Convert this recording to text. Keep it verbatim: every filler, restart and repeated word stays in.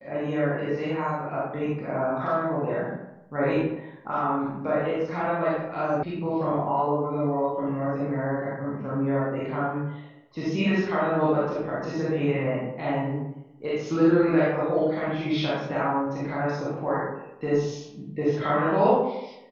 a year is they have a big uh, carnival there, right? Um, but it's kind of like uh, people from all over the world, from North America, from from Europe, they come to see this carnival, but to participate in it. And it's literally like the whole country shuts down to kind of support this this carnival.